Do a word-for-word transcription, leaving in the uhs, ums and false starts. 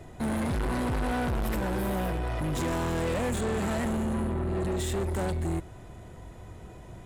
जायज़ है रिश्ता।